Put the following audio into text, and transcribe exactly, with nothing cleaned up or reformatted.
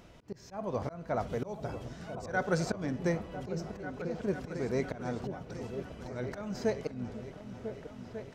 Este sábado arranca la pelota. Será precisamente este T V de Canal cuatro. Con alcance en